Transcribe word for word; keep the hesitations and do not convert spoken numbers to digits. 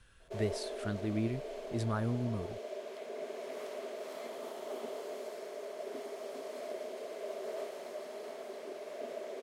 This, friendly reader, is my only motive.